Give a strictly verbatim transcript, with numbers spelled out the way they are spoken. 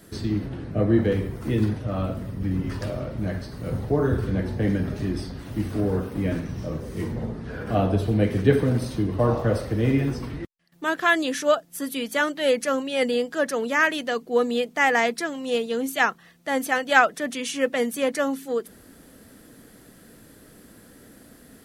See a rebate in uh, the uh, next uh, quarter. The next payment is before the end of April. Uh, this will make a difference to hard-pressed Canadians. McCartney 说，此举将对正面临各种压力的国民带来正面影响，但强调这只是本届政府